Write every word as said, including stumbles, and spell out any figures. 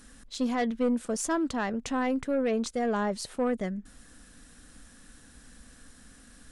She had been for some time trying to arrange their lives for them.